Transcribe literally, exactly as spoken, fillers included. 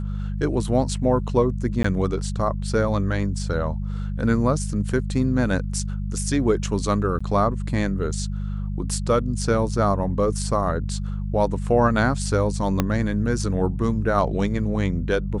It was once more clothed again with its topsail and mainsail, and in less than fifteen minutes the Sea Witch was under a cloud of canvas, with studding sails out on both sides, while the fore and aft sails on the main and mizzen were boomed out wing and wing dead before